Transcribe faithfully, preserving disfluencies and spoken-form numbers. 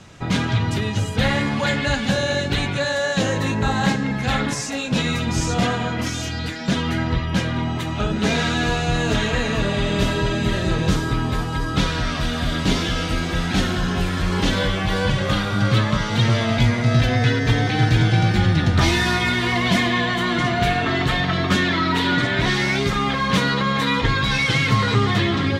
'Tis then when the hurdy-gurdy man comes singing songs of